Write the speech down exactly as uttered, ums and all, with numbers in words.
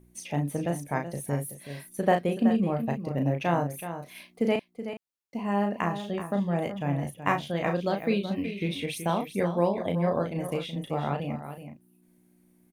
trends, and best practices so that they can be more effective in their jobs. Today, today to have Ashley from Reddit join us. Ashley, I would love for you to introduce yourself, your role, and your organization to our audience.